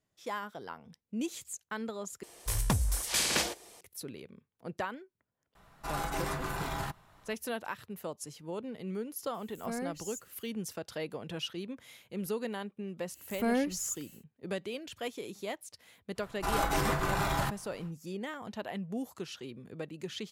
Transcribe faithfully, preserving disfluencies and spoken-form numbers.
Jahre lang nichts anderes zu leben. Und dann, sechzehnhundertachtundvierzig, wurden in Münster und in First. Osnabrück Friedensverträge unterschrieben, im sogenannten Westfälischen First. Frieden. Über den spreche ich jetzt mit Doktor Georg Schmidt, der war Professor in Jena und hat ein Buch geschrieben über die Geschichte